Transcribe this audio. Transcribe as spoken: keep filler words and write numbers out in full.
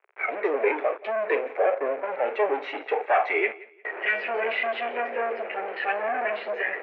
肯定美台堅定伙伴關係將會持續發展。